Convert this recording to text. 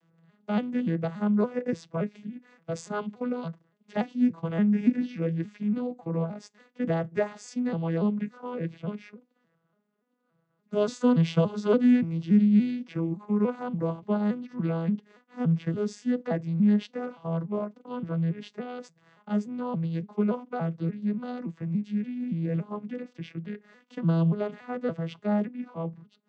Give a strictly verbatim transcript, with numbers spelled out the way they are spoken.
بنده به همراه اسپایکی و سم پولارد تهیه کننده اجرای فیلم اوکورو است که در ده سینمای آمریکا اجرا شد. داستان شاهزاده نیجریه‌ای که اوکورو همراه با اندرو لانگ همکلاسی قدیمیش در هاروارد آن را نوشته است، از نامه کلاهبرداری معروف نیجریه‌ای الهام گرفته شده که معمولاً هدفش غربی‌ها بود.